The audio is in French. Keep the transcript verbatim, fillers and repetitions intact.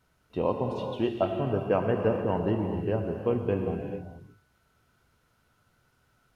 été reconstitué afin de permettre d'appréhender l'univers de Paul Belmondo.